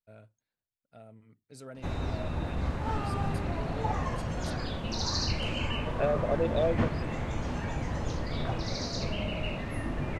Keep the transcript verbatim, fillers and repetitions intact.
Uh, um, is there any? Um, I mean, I.